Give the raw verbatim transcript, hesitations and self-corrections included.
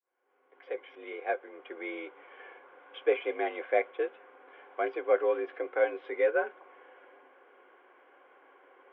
exceptionally having to be specially manufactured. Once you've got all these components together,